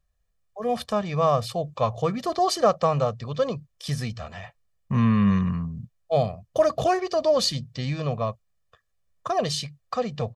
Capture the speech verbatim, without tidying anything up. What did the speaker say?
このふたりは、そっか、恋人同士だったんだってことに気づいたね。うーん。うん。これ恋人同士っていうのが、かなりしっかりと